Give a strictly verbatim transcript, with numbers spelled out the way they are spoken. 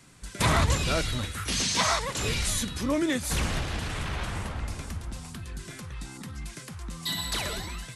ダークナイフエクスプロミネンス。